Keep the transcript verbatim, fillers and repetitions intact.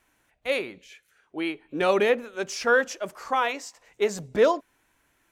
age. We noted that the church of Christ is built